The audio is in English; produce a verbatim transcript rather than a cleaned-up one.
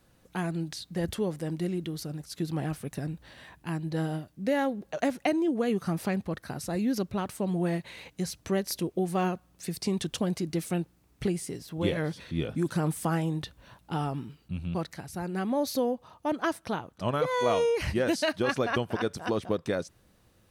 and there are two of them, Daily Dose and Excuse My African, and uh, they are anywhere you can find podcasts. I use a platform where it spreads to over fifteen to twenty different places where yes, yes. you can find um, mm-hmm. podcasts. And I'm also on AFCloud. On AFCloud, yes. Just like Don't Forget to Flush podcast.